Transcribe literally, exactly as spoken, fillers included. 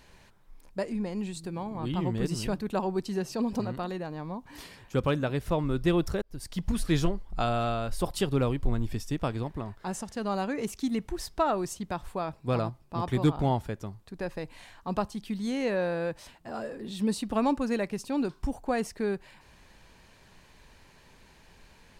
Bah, humaine, justement, oui, par humaine, opposition oui. à toute la robotisation dont on mmh. a parlé dernièrement. Tu vas parler de la réforme des retraites, ce qui pousse les gens à sortir de la rue pour manifester, par exemple. À sortir dans la rue, et ce qui ne les pousse pas aussi parfois. Voilà, par, par donc les deux à... points en fait. Tout à fait. En particulier, euh, euh, je me suis vraiment posé la question de pourquoi est-ce que